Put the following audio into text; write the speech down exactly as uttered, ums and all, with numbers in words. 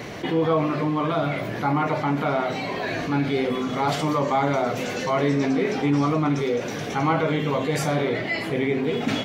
ఎక్కువగా ఉండటం వల్ల టమాటా పంట మనకి రాష్ట్రంలో బాగా పాడైందండి. దీనివల్ల మనకి టమాటా రేటు ఒకేసారి పెరిగింది.